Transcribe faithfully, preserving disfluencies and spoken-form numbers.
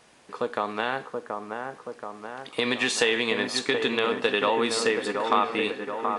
Click on that, click on that, click on that. Image is saving, and it's good to note that it always saves a copy